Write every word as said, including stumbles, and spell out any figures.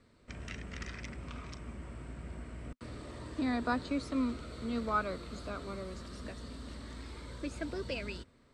Here, I bought you some new water because that water was disgusting. With some blueberries.